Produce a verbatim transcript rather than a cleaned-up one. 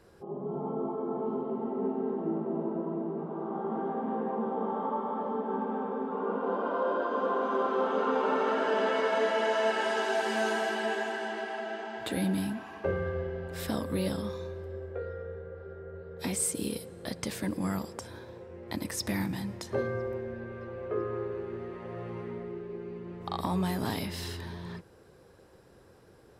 Dreaming felt real. I see a different world, an experiment. All my life,